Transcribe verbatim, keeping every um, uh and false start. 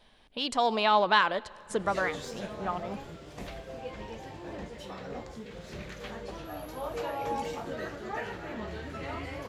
He told me all about it, said Brother Anthony, yawning.